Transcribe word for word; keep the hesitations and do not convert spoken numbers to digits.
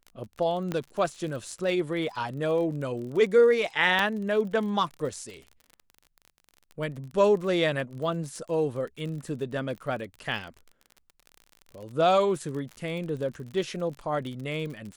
Upon the question of slavery, I know no Whiggery and no democracy. Went boldly and at once over into the Democratic camp, while those who retained their traditional party name and